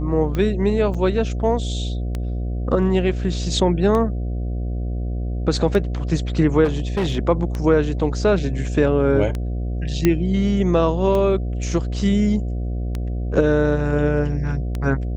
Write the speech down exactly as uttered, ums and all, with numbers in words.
Mon ve- meilleur voyage, je pense, en y réfléchissant bien. Parce qu'en fait, pour t'expliquer les voyages vite fait, j'ai pas beaucoup voyagé tant que ça. J'ai dû faire euh, Ouais. Algérie, Maroc, Turquie. euh,